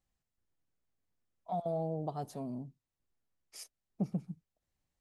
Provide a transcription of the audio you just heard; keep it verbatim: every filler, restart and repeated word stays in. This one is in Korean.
어, 맞아.